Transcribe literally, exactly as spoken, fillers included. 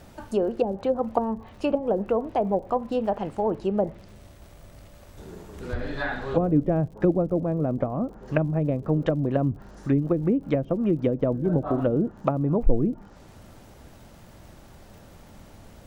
bắt giữ vào trưa hôm qua khi đang lẫn trốn tại một công viên ở thành phố Hồ Chí Minh. Qua điều tra, cơ quan công an làm rõ, năm hai nghìn không trăm mười lăm, Luyện quen biết và sống như vợ chồng với một phụ nữ ba mươi mốt tuổi.